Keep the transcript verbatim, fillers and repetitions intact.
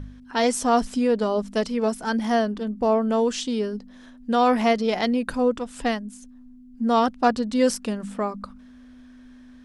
I saw Theodulf that he was unhelmed and bore no shield, nor had he any coat of fence, naught but a deerskin frock.